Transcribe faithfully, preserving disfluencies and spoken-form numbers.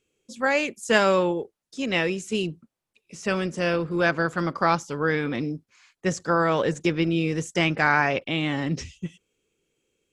right? So, you know, you see so-and-so, whoever from across the room, and this girl is giving you the stank eye, and